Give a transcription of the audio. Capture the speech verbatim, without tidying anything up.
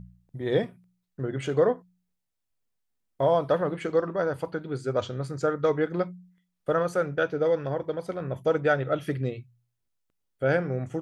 بايه؟ ما بيجيبش ايجاره. اه انت عارف ما بيجيبش ايجاره بقى الفتره دي بالذات عشان مثلا سعر الدواء بيغلى. فانا مثلا بعت دواء النهارده مثلا نفترض يعني ب ألف جنيه، فاهم؟ والمفروض